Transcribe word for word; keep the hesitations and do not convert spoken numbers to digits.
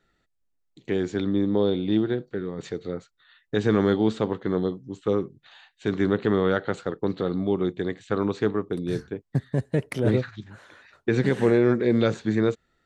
que es el mismo del libre, pero hacia atrás. Ese no me gusta porque no me gusta sentirme que me voy a cascar contra el muro y tiene que estar uno siempre pendiente. Claro. Ese que ponen en las piscinas